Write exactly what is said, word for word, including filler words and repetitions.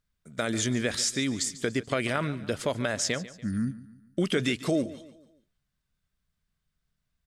dans les universités aussi. Tu as des programmes de formation mm-hmm. où tu as des cours.